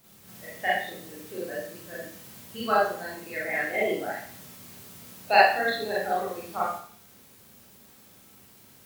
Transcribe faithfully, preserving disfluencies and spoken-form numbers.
exception to the two of us because he wasn't going to be around anyway. But first we went home and we talked